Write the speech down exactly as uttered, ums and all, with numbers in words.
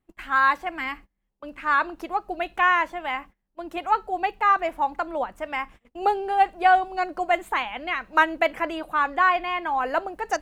ท้าใช่ไหมมึงท้ามึงคิดว่ากูไม่กล้าใช่ไหมมึงคิดว่ากูไม่กล้าไปฟ้องตำรวจใช่ไหมมึงเงินยืมเงินกูเป็นแสนเนี่ยมันเป็นคดีความได้แน่นอนแล้วมึงก็จะ